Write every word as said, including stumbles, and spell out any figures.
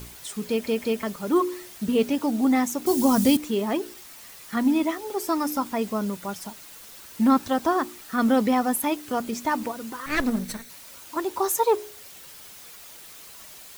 छुटेका घरहरू भेटेको गुनासो पो गर्दै थिए है। हामीले राम्रोसँग सफाई गर्नुपर्छ, नत्र त हाम्रो व्यावसायिक प्रतिष्ठा बर्बाद हुन्छ। अनि कसरी